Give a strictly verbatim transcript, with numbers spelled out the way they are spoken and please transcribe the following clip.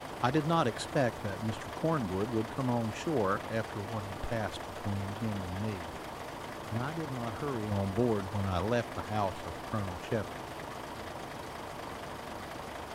I did not expect that Mister Cornwood would come on shore after what had passed between him and me, and I did not hurry on board when I left the house of Colonel Shepherd.